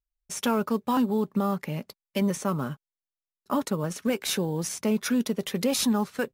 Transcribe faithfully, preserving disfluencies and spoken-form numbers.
Historical Byward Market, in the summer. Ottawa's rickshaws stay true to the traditional foot